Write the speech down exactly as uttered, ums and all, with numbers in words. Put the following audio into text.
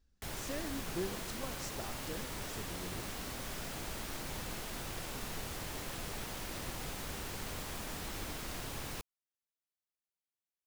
Sin builds what, Doctor? Said the idiot.